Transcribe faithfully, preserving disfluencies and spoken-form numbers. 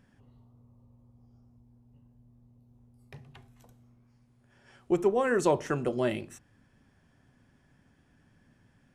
With the wires all trimmed to length,